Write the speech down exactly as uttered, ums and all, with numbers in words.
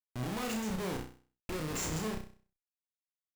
Бумажный был первый сезон.